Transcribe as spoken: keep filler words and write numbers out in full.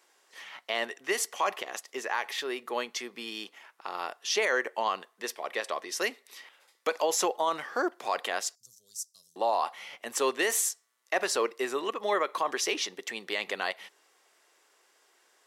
And this podcast is actually going to be uh, shared on this podcast, obviously, but also on her podcast, The Voice of Law. And so this episode is a little bit more of a conversation between Bianca and I.